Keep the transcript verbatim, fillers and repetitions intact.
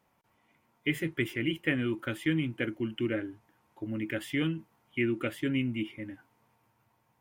Es especialista en educación intercultural, comunicación y educación indígena.